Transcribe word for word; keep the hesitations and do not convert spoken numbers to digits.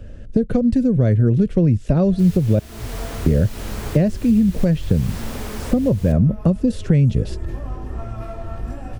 There come to the writer literally thousands of letters here, asking him questions, some of them of the strangest.